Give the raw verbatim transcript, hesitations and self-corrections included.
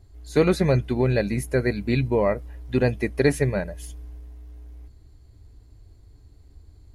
Solo se mantuvo en la lista del Billboard durante tres semanas.